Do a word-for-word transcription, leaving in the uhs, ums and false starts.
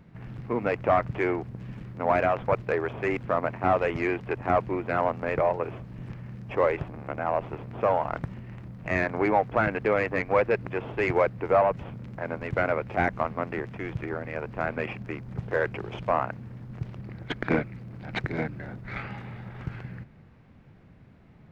whom they talked to in the White House, what they received from it, how they used it, how Booz Allen made all this choice and analysis and so on. And we won't plan to do anything with it, just see what develops, and in the event of attack on Monday or Tuesday or any other time, they should be prepared to respond. That's good. That's good.